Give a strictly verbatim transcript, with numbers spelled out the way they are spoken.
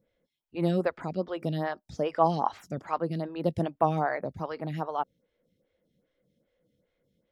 You know, they're probably going to play golf. They're probably going to meet up in a bar. They're probably going to have a lot